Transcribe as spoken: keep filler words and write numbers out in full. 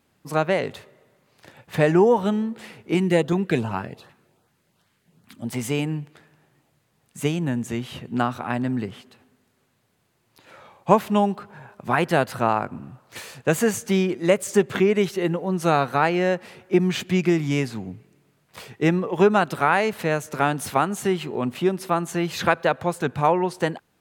unserer Welt, verloren in der Dunkelheit. Und sie sehen, sehnen sich nach einem Licht. Hoffnung weitertragen. Das ist die letzte Predigt in unserer Reihe im Spiegel Jesu. Im Römer drei, Vers dreiundzwanzig und vierundzwanzig schreibt der Apostel Paulus, denn